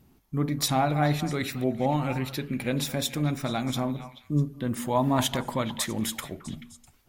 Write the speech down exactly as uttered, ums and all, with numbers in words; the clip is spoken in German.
Nur die zahlreichen durch Vauban errichteten Grenzfestungen verlangsamten den Vormarsch der Koalitionstruppen.